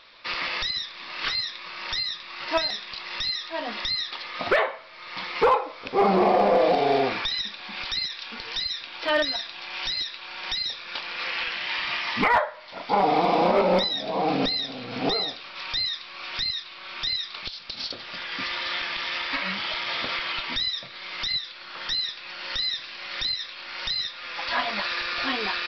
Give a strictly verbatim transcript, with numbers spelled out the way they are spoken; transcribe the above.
Hadi. Hadi. Sarılma. Sarılma. Sarılma.